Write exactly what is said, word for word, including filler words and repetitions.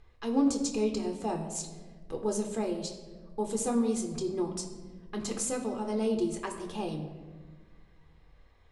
I wanted to go to her first, but was afraid, or for some reason did not, and took several other ladies as they came.